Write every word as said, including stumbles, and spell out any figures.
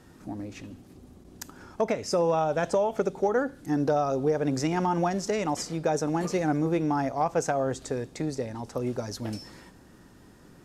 formation. Okay, so uh, that's all for the quarter, and uh, we have an exam on Wednesday, and I'll see you guys on Wednesday, and I'm moving my office hours to Tuesday, and I'll tell you guys when